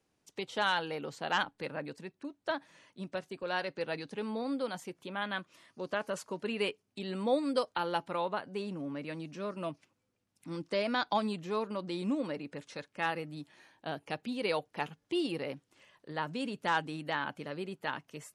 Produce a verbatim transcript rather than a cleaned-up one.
Speciale lo sarà per Radio tre Tutta, in particolare per Radio tre Mondo, una settimana votata a scoprire il mondo alla prova dei numeri. Ogni giorno un tema, ogni giorno dei numeri per cercare di uh, capire o carpire la verità dei dati, la verità che